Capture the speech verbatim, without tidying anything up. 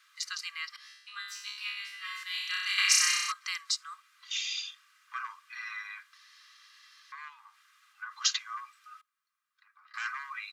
estos diners. Imagino que la realitat és contents, no? Bueno, eh, una qüestió de parlar-ho i